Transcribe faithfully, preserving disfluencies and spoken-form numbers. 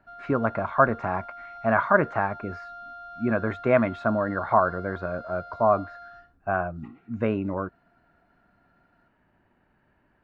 feel like a heart attack. And a heart attack is, you know, there's damage somewhere in your heart, or there's a, a clogged um, vein or